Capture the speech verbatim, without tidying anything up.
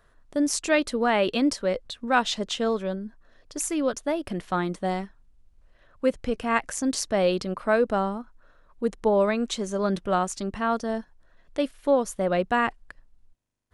Then straight away into it rush her children, to see what they can find there. With pickaxe and spade and crowbar, with boring chisel and blasting powder, they force their way back.